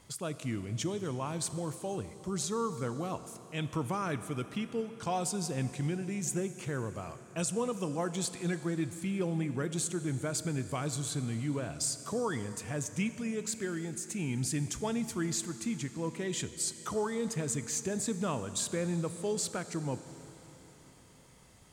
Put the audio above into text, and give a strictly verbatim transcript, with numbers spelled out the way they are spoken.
just like you, enjoy their lives more fully, preserve their wealth, and provide for the people, causes, and communities they care about. As one of the largest integrated fee-only registered investment advisors in the U S, Corient has deeply experienced teams in twenty-three strategic locations. Corient has extensive knowledge spanning the full spectrum of